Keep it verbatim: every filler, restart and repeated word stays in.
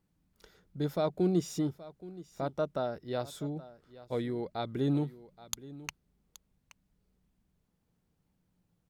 Befakun isi fatata yasu oyo ablinu.